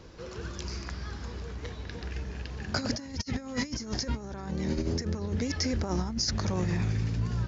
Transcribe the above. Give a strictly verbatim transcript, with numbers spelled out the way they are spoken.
Когда я тебя увидел, ты был ранен, ты был убитый баланс крови.